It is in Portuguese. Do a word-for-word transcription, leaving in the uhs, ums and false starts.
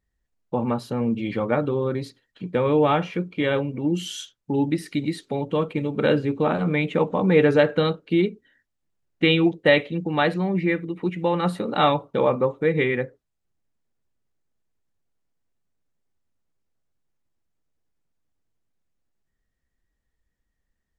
formação de jogadores. Então, eu acho que é um dos clubes que despontam aqui no Brasil, claramente, é o Palmeiras. É tanto que tem o técnico mais longevo do futebol nacional, que é o Abel Ferreira.